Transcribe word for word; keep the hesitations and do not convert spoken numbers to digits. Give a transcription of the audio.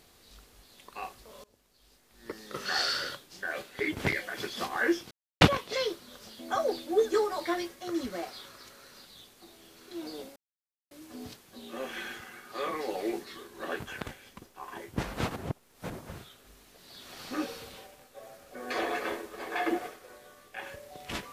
Uh, no, no, he'd be a better size. Yeah, me. Oh, well, you're not going anywhere. Uh, oh, all right.